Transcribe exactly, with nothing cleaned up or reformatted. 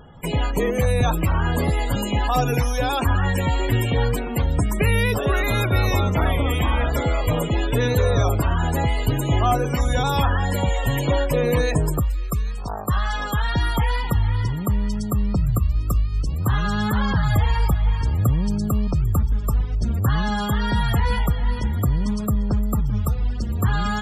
Yeah. Hallelujah. Victory, victory. Yeah. Hallelujah. Yeah.